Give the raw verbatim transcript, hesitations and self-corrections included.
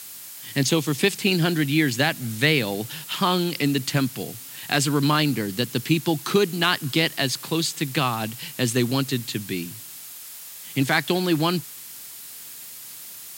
And so for fifteen hundred years, that veil hung in the temple as a reminder that the people could not get as close to God as they wanted to be. In fact, only one